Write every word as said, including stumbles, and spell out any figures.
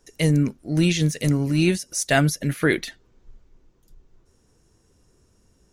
in lesions in leaves, stems, and fruit.